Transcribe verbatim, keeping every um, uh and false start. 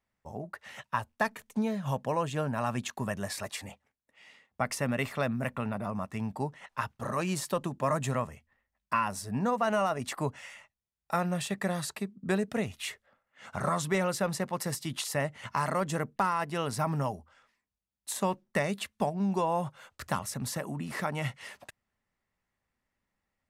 klobouk a taktně ho položil na lavičku vedle slečny. Pak jsem rychle mrkl na Dalmatinku a pro jistotu po Rogerovi. A znova na lavičku a naše krásky byly pryč. Rozběhl jsem se po cestičce a Roger pádil za mnou. Co teď, Pongo? Ptal jsem se udýchaně.